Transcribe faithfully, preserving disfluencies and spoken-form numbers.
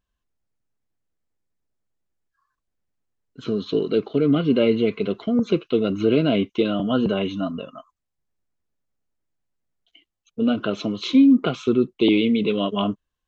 そうそう。で、これマジ大事やけど、コンセプトがずれないっていうのはマジ大事なんだよな。なんかその進化するっていう意味では、ワン